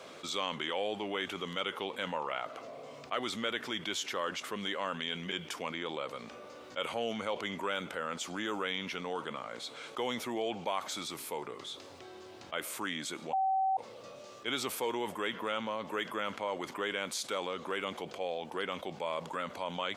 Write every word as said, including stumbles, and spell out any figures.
Zombie all the way to the medical M R A P. I was medically discharged from the Army in mid twenty eleven. At home helping grandparents rearrange and organize, going through old boxes of photos. I freeze at one. It is a photo of great-grandma, great-grandpa with great-aunt Stella, great-uncle Paul, great-uncle Bob, Grandpa Mike,